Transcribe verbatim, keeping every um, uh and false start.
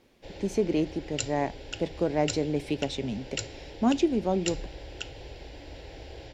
tutti i segreti per, per correggerle efficacemente. Ma oggi vi voglio